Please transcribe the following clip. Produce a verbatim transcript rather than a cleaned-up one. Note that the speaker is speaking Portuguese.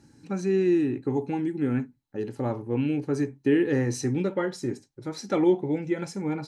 fazer, que eu vou com um amigo meu, né? Aí ele falava, vamos fazer ter, é, segunda, quarta e sexta. Eu falava, você tá louco? Eu vou um dia na semana.